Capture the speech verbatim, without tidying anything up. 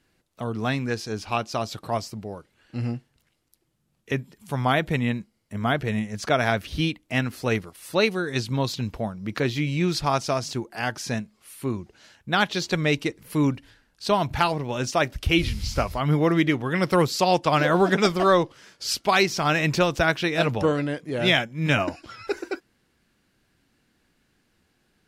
or laying this as hot sauce across the board. Mm-hmm. It, from my opinion, in my opinion, it's got to have heat and flavor. Flavor is most important because you use hot sauce to accent food, not just to make it food so unpalatable. It's like the Cajun stuff. I mean, what do we do? We're going to throw salt on it, or we're going to throw spice on it until it's actually edible. Burn it, yeah. Yeah, no.